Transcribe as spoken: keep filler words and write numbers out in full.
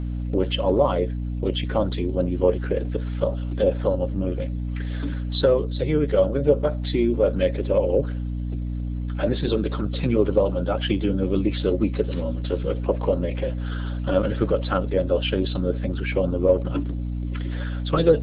which are live, which you can't do when you've already created the, fil the film of the movie. So, so here we go. I'm going to go back to webmaker dot org, and this is under continual development, actually doing a release a week at the moment of, of Popcorn Maker. Um, and if we've got time at the end, I'll show you some of the things which are on the roadmap. So I go